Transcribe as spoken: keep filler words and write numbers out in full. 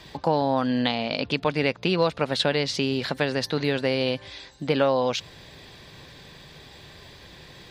con eh, equipos directivos, profesores y jefes de estudios de, de los